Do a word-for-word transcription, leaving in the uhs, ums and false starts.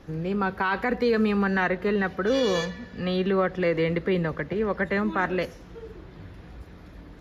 మా కాకర తీగ మేము మొన్న అరకెళ్ళినప్పుడు నీళ్లు కొట్టలేదు, ఎండిపోయింది ఒకటి, ఒకటేమో పర్లే.